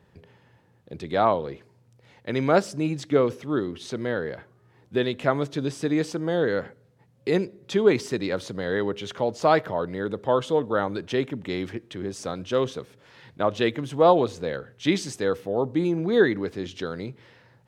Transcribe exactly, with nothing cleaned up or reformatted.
and to Galilee. And he must needs go through Samaria. Then he cometh to the city of Samaria, into a city of Samaria, which is called Sychar, near the parcel of ground that Jacob gave to his son Joseph. Now Jacob's well was there. Jesus, therefore, being wearied with his journey,